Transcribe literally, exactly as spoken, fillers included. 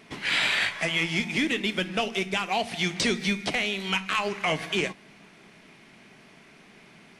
And you, you, you didn't even know it got off you till you came out of it.